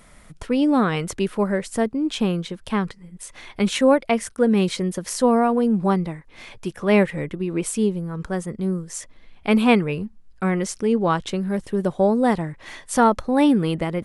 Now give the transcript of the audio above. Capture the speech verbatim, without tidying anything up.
Three lines before her sudden change of countenance and short exclamations of sorrowing wonder declared her to be receiving unpleasant news, and Henry, earnestly watching her through the whole letter, saw plainly that it